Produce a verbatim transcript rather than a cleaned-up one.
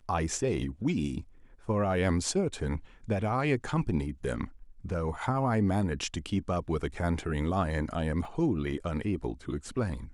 I say we, for I am certain that I accompanied them, though how I managed to keep up with a cantering lion I am wholly unable to explain.